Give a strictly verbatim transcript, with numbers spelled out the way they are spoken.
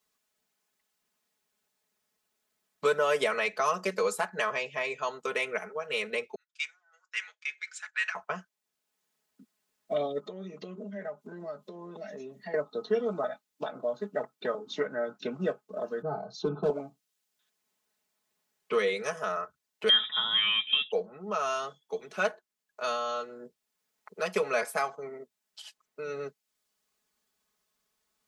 Vinh ơi, dạo này có cái tựa sách nào hay hay không? Tôi đang rảnh quá nè, đang cũng kiếm muốn tìm một cái quyển sách để đọc á. Ờ, tôi thì tôi cũng hay đọc nhưng mà tôi lại hay đọc tiểu thuyết hơn bạn ạ. Bạn có thích đọc kiểu chuyện uh, kiếm hiệp uh, với cả xuyên không không? Truyện á hả? Truyện cũng uh, cũng thích. Uh, nói chung là sao um,